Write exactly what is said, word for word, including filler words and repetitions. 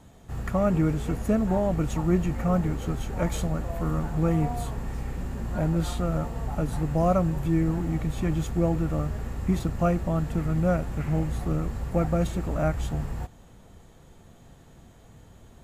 conduit. It's a thin wall, but it's a rigid conduit, so it's excellent for blades. And this, uh, as the bottom view, you can see I just welded a piece of pipe onto the nut that holds the bicycle axle.